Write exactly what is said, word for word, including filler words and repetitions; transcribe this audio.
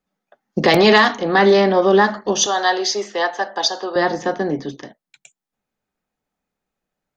Gainera, emaileen odolak oso analisi zehatzak pasatu behar izaten dituzte.